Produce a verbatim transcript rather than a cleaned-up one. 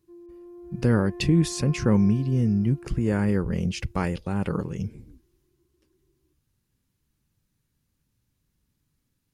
There are two centromedian nuclei arranged bilaterally.